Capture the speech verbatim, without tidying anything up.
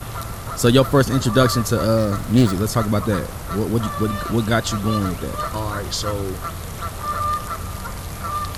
So your first introduction to uh, music, let's talk about that. What what, what what got you going with that? All right, so